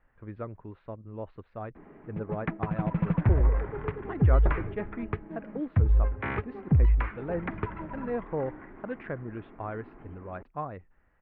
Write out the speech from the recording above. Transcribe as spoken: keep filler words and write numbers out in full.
of his uncle's sudden loss of sight in the right eye after a fall, I judged that Geoffrey had also suffered from dislocation of the lens, and therefore had a tremulous iris in the right eye.